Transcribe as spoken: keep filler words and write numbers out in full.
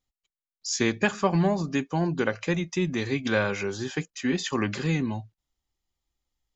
Ces performances dépendent de la qualité des réglages effectués sur le gréement.